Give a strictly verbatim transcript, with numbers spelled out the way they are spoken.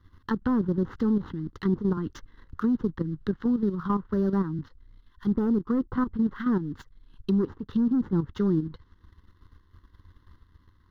A buzz of astonishment and delight greeted them before they were halfway around, and then a great clapping of hands, in which the king himself joined.